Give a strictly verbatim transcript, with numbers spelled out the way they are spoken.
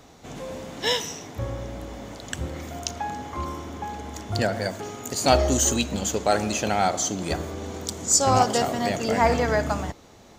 Yeah, yeah. It's not too sweet, no? So parang hindi siya nakakasuya. So, definitely, highly recommend.